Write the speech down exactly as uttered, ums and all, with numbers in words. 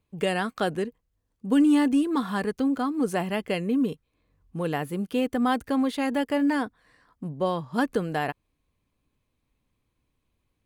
گراں قدر بنیادی مہارتوں کا مظاہرہ کرنے میں ملازم کے اعتماد کا مشاہدہ کرنا بہت عمدہ رہا۔